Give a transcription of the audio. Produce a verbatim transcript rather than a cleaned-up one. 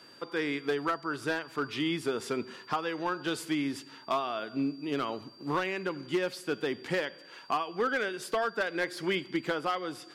what they, they represent for Jesus, and how they weren't just these, uh, you know, random gifts that they picked. Uh, we're going to start that next week, because I was